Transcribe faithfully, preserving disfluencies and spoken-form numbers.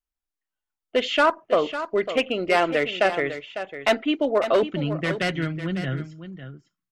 The shop the folks shop were taking down, were taking their, down shutters, their shutters, and people were and opening people were their bedroom, their windows. bedroom windows.